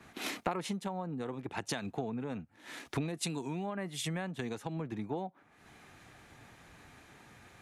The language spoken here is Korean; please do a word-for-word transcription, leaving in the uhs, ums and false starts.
따로 신청은 여러분께 받지 않고 오늘은 동네 친구 응원해 주시면 저희가 선물 드리고